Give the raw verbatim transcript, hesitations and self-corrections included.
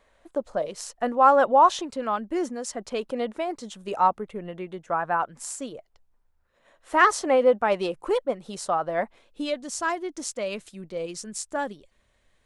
the place, and while at Washington on business had taken advantage of the opportunity to drive out and see it. Fascinated by the equipment he saw there, he had decided to stay a few days and study it.